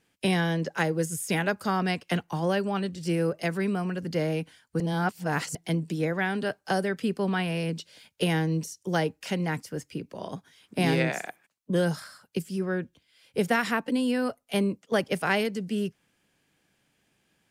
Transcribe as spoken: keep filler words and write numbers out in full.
And I was a stand-up comic, and all I wanted to do every moment of the day was enough and be around other people my age and like connect with people. And yeah. ugh, if you were, if that happened to you, and like if I had to be